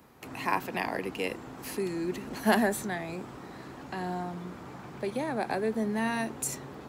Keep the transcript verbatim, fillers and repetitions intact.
half an hour to get food last night. Um, but yeah, but other than that,